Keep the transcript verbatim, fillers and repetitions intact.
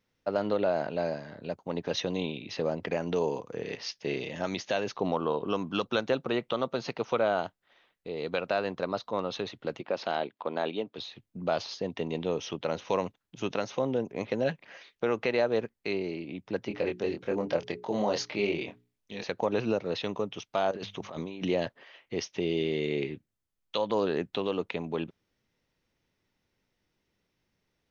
va dando la, la, la comunicación y se van creando este, amistades como lo, lo, lo plantea el proyecto. No pensé que fuera eh, verdad, entre más conoces y platicas al- con alguien, pues vas entendiendo su transform, su trasfondo en, en general. Pero quería ver eh, y platicar y pe- preguntarte cómo es que, o sea, cuál es la relación con tus padres, tu familia, este, todo, eh, todo lo que envuelve